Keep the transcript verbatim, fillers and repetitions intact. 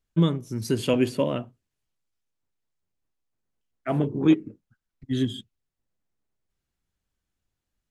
Mano, não sei se já ouviste falar. Há uma corrida. Dizes,